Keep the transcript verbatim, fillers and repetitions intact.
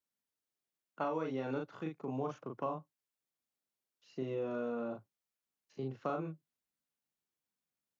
Ah ouais, il y a un autre truc que moi je peux pas, c'est, heu, c'est une femme